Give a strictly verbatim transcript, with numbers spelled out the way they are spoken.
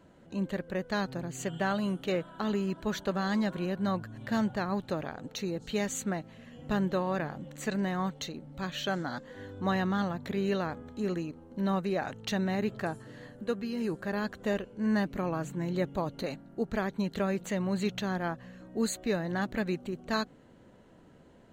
interpretatora Sevdalinke, ali i poštovanja vrijednog kantautora, čije pjesme Pandora, Crne oči, Pašana, Moja mala krila ili novija Čemerika dobijaju karakter neprolazne ljepote. U pratnji trojice muzičara uspio je napraviti tak